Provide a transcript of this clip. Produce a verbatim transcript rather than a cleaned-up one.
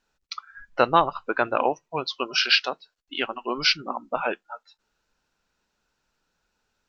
Danach begann der Aufbau als römische Stadt, die ihren römischen Namen behalten hat.